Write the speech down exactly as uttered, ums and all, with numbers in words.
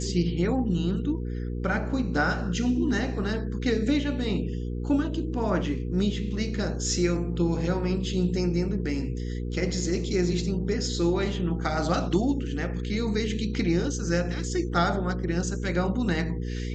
se reunindo para cuidar de um boneco, né? Porque, veja bem, como é que pode? Me explica se eu estou realmente entendendo bem. Quer dizer que existem pessoas, no caso adultos, né? Porque eu vejo que crianças, é até aceitável uma criança pegar um boneco.